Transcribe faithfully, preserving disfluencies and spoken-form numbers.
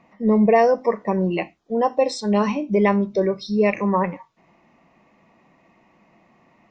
Nombrado por Camila, una personaje de la mitología romana.